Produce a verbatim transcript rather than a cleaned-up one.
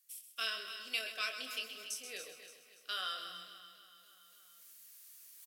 Um, you know, it got me thinking too. Um,